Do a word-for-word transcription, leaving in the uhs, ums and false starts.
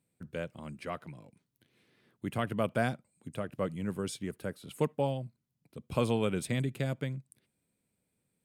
bet on Giacomo. We talked about that. We talked about University of Texas football, the puzzle that is handicapping,